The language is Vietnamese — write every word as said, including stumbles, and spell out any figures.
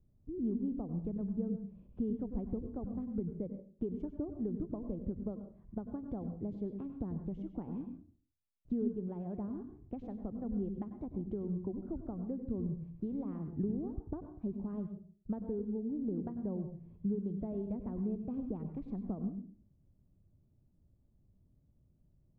nhiều hy vọng cho nông dân khi không phải tốn công mang bình xịt, kiểm soát tốt lượng thuốc bảo vệ thực vật và quan trọng là sự an toàn cho sức khỏe. Chưa dừng lại ở đó, các sản phẩm nông nghiệp bán ra thị trường cũng không còn đơn thuần chỉ là lúa, bắp hay khoai, mà từ nguồn nguyên liệu ban đầu, người miền Tây đã tạo nên đa dạng các sản phẩm.